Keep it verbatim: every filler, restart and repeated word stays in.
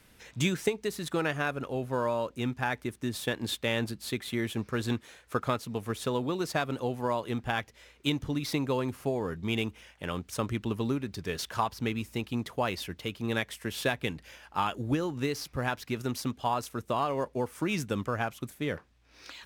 Do you think this is going to have an overall impact if this sentence stands at six years in prison for Constable Versilla? Will this have an overall impact in policing going forward? Meaning, you know, some people have alluded to this, cops may be thinking twice or taking an extra second. Uh, will this perhaps give them some pause for thought or, or freeze them perhaps with fear?